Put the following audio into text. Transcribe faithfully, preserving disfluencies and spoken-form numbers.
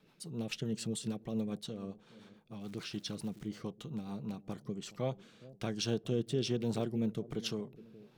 návštevník si musí naplánovať dlhší čas na príchod na, na parkovisko. Takže to je tiež jeden z argumentov, prečo